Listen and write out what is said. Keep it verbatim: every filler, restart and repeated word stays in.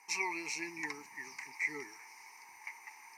Puzzle is in your, your computer.